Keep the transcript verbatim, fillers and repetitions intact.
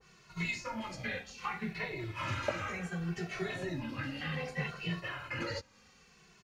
Be someone's bitch. I could pay you. Things I'm to prison. Not exactly enough.